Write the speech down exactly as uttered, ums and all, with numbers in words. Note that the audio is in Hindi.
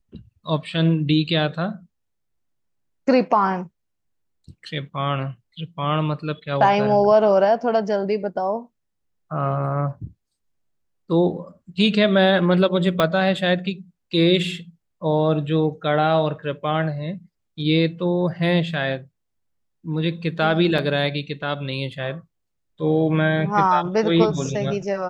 ऑप्शन डी क्या था? कृपाण। कृपाण? कृपाण मतलब क्या होता टाइम है? ओवर हो रहा है, थोड़ा जल्दी बताओ। आ, तो ठीक है, मैं मतलब मुझे पता है शायद कि केश और जो कड़ा और कृपाण है ये तो हैं शायद। मुझे किताब ही लग हम्म। रहा है कि किताब नहीं है शायद। तो मैं किताब हाँ, को ही बिल्कुल बोलूंगा। सही जवाब।